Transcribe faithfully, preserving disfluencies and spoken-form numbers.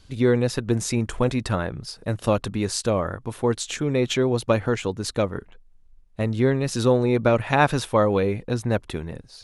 Uranus had been seen twenty times and thought to be a star before its true nature was by Herschel discovered, and Uranus is only about half as far away as Neptune is.